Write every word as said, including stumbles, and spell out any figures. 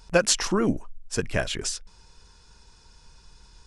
"That's true," said Cassius.